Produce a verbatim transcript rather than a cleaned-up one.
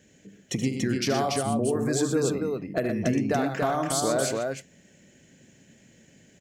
To get, to get your, your jobs, jobs more visibility, visibility at Indeed dot com slash